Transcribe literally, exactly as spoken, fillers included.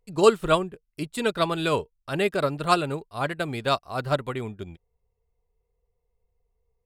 ఈ golf round ఇచ్చిన క్రమంలో అనేక రంధ్రాలను ఆడటం మీద ఆధారపడి ఉంటుంది.